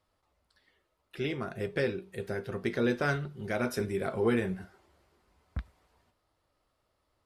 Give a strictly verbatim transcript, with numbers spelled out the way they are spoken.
Klima epel eta tropikaletan garatzen dira hoberen.